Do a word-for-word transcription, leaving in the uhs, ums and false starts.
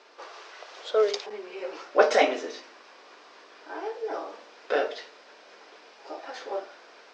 Sorry. What time is it? I don't know. About? Quarter past one.